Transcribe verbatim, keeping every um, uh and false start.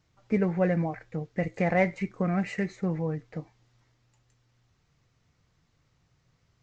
Totti lo vuole morto, perché Reggie conosce il suo volto.